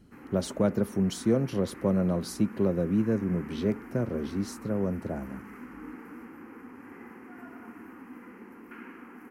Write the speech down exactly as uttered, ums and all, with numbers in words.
Les quatre funcions responen al cicle de vida d'un objecte, registre o entrada.